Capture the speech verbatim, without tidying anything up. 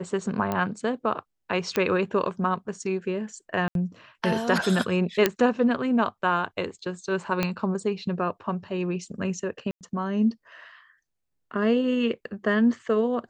this isn't my answer, but I straight away thought of Mount Vesuvius. Um, and oh. it's definitely it's definitely not that. It's just I was having a conversation about Pompeii recently, so it came to mind. I then thought